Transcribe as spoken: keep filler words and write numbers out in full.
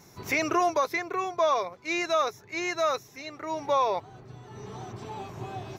Sin rumbo, sin rumbo. Idos, idos, sin rumbo.